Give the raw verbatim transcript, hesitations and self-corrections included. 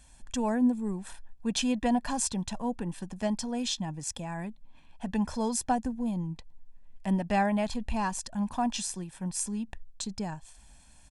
door in the roof, which he had been accustomed to open for the ventilation of his garret, had been closed by the wind, and the baronet had passed unconsciously from sleep to death.